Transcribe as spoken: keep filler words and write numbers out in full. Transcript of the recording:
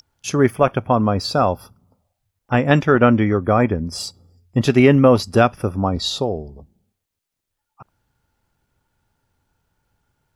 to reflect upon myself, I entered under your guidance into the inmost depth of my soul.